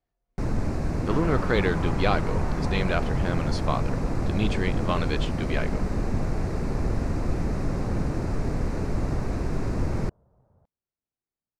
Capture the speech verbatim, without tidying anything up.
The lunar crater Dubyago is named after him and his father, Dmitry Ivanovich Dubyago.